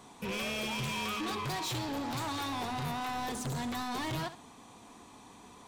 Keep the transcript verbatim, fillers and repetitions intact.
नका सुहास बनारा